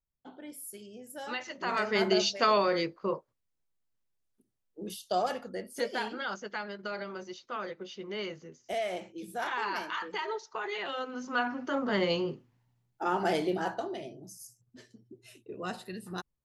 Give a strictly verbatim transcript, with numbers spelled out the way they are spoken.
Não precisa. Mas você estava vendo histórico? O histórico dele você tá, não, você está vendo doramas históricos chineses? É, exatamente. Ah, até nos coreanos matam também. Ah, mas eles matam menos. Eu acho que eles matam